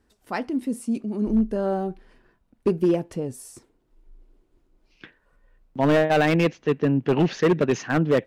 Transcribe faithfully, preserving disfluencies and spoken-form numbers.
Fällt denn für Sie unter Bewährtes? Wenn ich allein jetzt den Beruf selber, das Handwerk